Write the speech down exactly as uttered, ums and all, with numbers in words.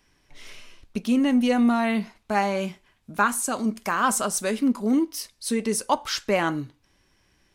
Beginnen wir mal bei Wasser und Gas. Aus welchem Grund soll ich das absperren?